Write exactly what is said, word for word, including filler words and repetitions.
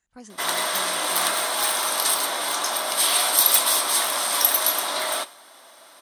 Presently,